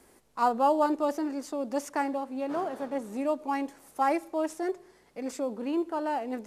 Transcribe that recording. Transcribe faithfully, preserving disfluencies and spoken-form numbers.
Above one percent it will show this kind of yellow. If it is zero point five percent, it will show green color, and if